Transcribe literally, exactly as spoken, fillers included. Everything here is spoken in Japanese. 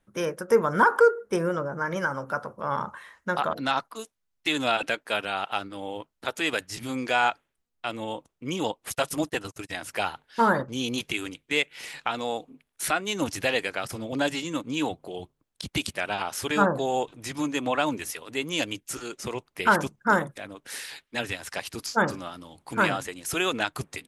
で、例えば泣くっていうのが何なのかとか、なんあ、か、泣くっていうのは、だから、あの、例えば自分が、あの、にをふたつ持ってたとするじゃないですか。はい、に、にっていうふうに。で、あの、さんにんのうち誰かがその同じにのにをこう、切ってきたら、それをはい、こう、自分でもらうんですよ。で、にがみっつ揃ってはい、1つ、はい、あの、なるじゃないですか。1つはい、のあの、組はい。み合わせに。それを泣くって